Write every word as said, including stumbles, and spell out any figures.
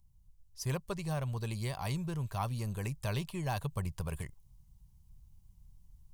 சிலப்பதிகாரம் முதலிய ஐம்பெரும் காவியங்களைத் தலைகீழாகப் படித்தவர்கள்.